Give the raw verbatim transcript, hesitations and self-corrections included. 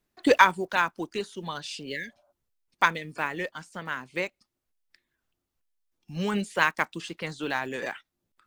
que avocat apporté sous marché pas même valeur ensemble avec moun sa qui a touché quinze dollars l'heure.